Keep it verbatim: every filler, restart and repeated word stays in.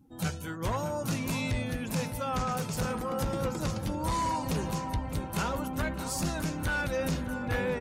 After all the years they thought I was a fool, I was practicing night and day.